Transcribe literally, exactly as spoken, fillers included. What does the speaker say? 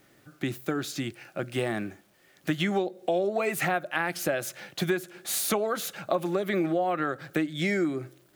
be thirsty again. That you will always have access to this source of living water that you